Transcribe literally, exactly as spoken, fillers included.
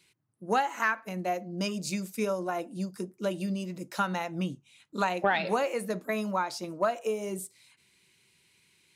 what happened that made you feel like you could, like you needed to come at me? Like, right. What is the brainwashing? What is